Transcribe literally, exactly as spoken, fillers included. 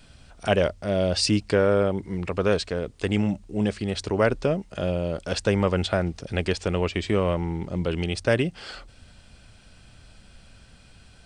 Ara, eh, sí que, repeteix, que tenim una finestra oberta, eh, estem avançant en aquesta negociació amb, amb el Ministeri,